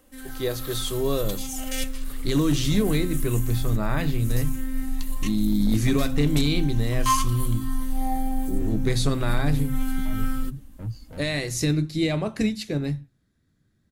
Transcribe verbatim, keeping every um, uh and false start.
porque as pessoas elogiam ele pelo personagem, né? E, e virou até meme, né? Assim, o, o personagem. É, sendo que é uma crítica, né?